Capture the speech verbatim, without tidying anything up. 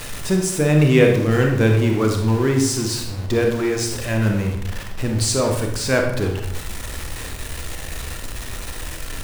Since then he had learned that he was Maurice's deadliest enemy, himself excepted.